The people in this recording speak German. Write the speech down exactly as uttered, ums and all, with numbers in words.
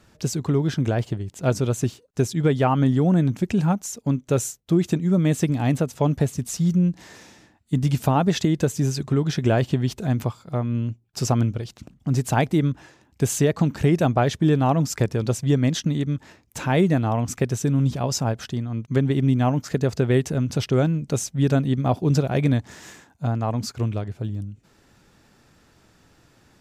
des ökologischen Gleichgewichts. Also, dass sich das über Jahrmillionen entwickelt hat und dass durch den übermäßigen Einsatz von Pestiziden die Gefahr besteht, dass dieses ökologische Gleichgewicht einfach ähm, zusammenbricht. Und sie zeigt eben das sehr konkret am Beispiel der Nahrungskette und dass wir Menschen eben Teil der Nahrungskette sind und nicht außerhalb stehen. Und wenn wir eben die Nahrungskette auf der Welt ähm, zerstören, dass wir dann eben auch unsere eigene äh, Nahrungsgrundlage verlieren.